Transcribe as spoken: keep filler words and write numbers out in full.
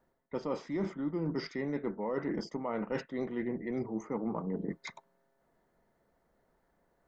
Das aus vier Flügeln bestehende Gebäude ist um einen rechtwinkligen Innenhof herum angelegt.